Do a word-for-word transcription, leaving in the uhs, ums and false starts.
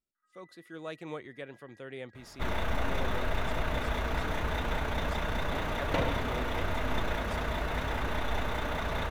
Folks, if you're liking what you're getting from thirty M P C,